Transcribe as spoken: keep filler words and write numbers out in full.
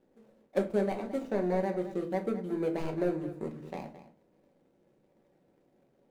اطلاعات شما را به صورت بیمه درمان می‌فروشد.